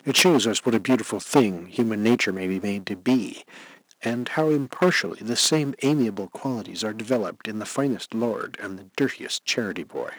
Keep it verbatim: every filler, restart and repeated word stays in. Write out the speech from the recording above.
It shows us what a beautiful thing human nature may be made to be, and how impartially the same amiable qualities are developed in the finest lord and the dirtiest charity boy.